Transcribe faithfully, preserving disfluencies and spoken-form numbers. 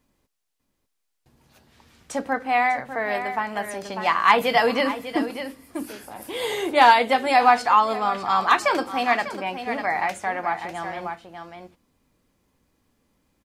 To prepare, to prepare for the Final Destination, the yeah, I did. We did. I did. We did. Yeah, I definitely. I watched all of them. Um, actually, on the plane ride up to Vancouver, I started watching them and watching them and.